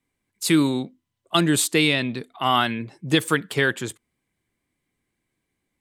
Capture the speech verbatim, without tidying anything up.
to understand on different characters.